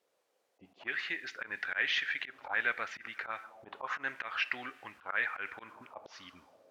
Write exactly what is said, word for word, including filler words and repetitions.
Die Kirche ist eine dreischiffige Pfeilerbasilika mit offenem Dachstuhl und drei halbrunden Apsiden.